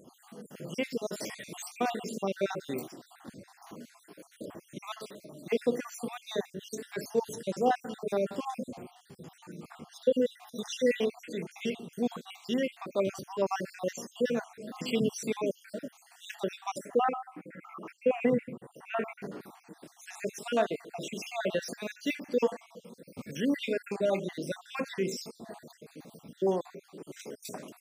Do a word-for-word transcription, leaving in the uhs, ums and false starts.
Nicolas Soares Magari. Я хотел сегодня несколько слов сказать о том, что мы в течение этих двух недель, пока у нас была Палестина, в течение всего поста, что мы созерцали, ощущали, особенно те, кто жили в этом лагере, заботились о